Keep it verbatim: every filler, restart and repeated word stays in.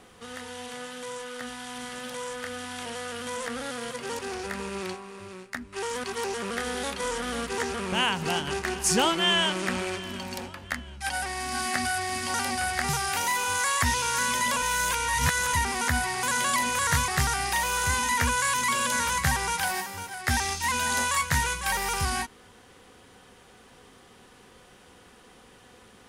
جانم